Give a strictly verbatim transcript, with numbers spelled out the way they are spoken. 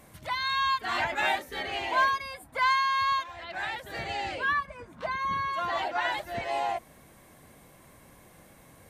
that? Diversity. What is that? Diversity. What is that? Diversity.